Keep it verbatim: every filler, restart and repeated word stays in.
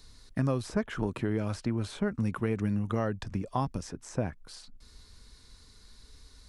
And though sexual curiosity was certainly greater in regard to the opposite sex.